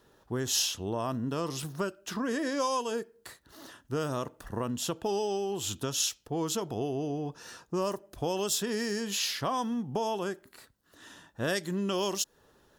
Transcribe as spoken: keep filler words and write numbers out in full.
with slanders vitriolic, their principles disposable, their policies shambolic, ignores